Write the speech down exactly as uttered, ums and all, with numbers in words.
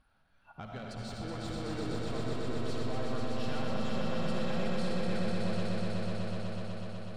I've got some sports for you. We'll talk a little bit of Survivor Challenge on Wednesday night.